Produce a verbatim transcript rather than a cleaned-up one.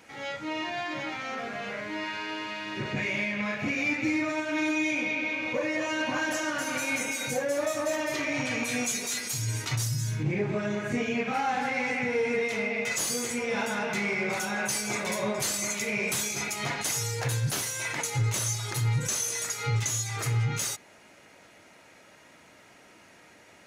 प्रेम की दीवानी कोई राधा रानी हो गई, ये बंसी वाले तेरे दुनिया दीवानी हो गई।